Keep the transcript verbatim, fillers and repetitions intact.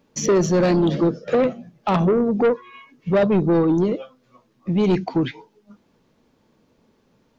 bisezeranyijwe p ahubwo babibonye biri kure